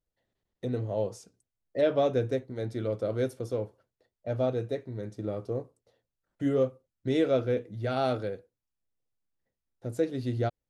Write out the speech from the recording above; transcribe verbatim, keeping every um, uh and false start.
in einem Haus. Er war der Deckenventilator, aber jetzt pass auf. Er war der Deckenventilator für mehrere Jahre. Tatsächliche Jahre.